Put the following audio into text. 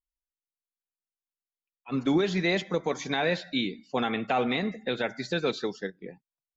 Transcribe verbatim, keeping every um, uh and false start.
Ambdues idees proporcionades i, fonamentalment, els artistes del seu cercle.